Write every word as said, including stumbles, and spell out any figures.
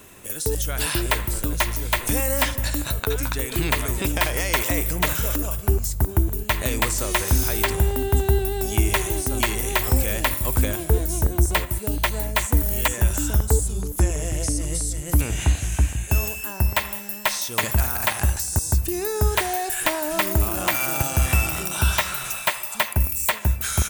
Yeah, this is a track. D J Lou. Hey, hey, come on. Hey, what's up, baby? How you doing? Yeah, yeah, okay, okay. Yeah. Mm. Show eyes. Beautiful. Uh,